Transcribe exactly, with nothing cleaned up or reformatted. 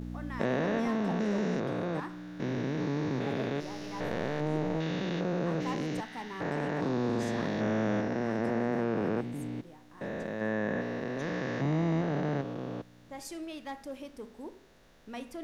Ona miaka mĩrongo kenda akaruta kana akaiga mbica ta ciumia ithatũ hĩtũku maitũ